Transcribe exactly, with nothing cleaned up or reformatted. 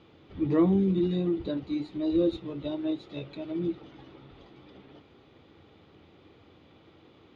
Brown believed that these measures would damage the economy.